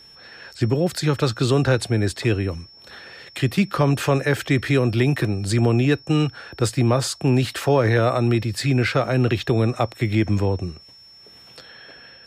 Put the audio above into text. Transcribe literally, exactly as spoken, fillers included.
Sie beruft sich auf das Gesundheitsministerium. Kritik kommt von F D P und Linken. Sie monierten, dass die Masken nicht vorher an medizinische Einrichtungen abgegeben wurden.